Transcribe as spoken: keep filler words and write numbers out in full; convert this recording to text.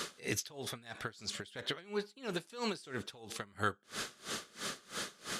it's told from that person's perspective. I mean, with, you know, the film is sort of told from her